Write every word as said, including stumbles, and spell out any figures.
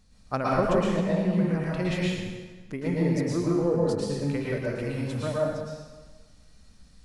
On approaching an enemy habitation, the Indians blew horns to indicate that they came as friends.